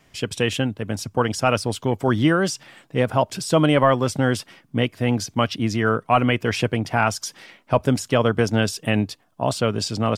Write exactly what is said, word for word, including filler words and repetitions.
ShipStation. They've been supporting Side Hustle School for years. They have helped so many of our listeners make things much easier, automate their shipping tasks, help them scale their business. And also, this is not a